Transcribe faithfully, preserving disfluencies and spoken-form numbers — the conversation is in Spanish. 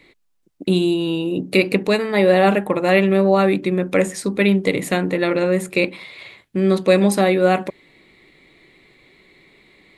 y que, que puedan ayudar a recordar el nuevo hábito y me parece súper interesante. La verdad es que nos podemos ayudar